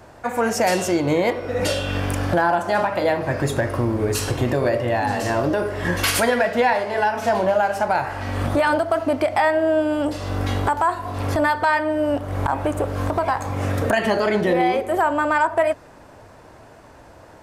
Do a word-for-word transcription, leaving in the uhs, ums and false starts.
Full C N C ini larasnya pakai yang bagus-bagus begitu Mbak Dia. Nah untuk punya Mbak Dia ini larasnya model laras apa? Ya untuk perbedaan apa senapan apa itu apa Kak? Predator Ninja ya, itu sama Malabar itu.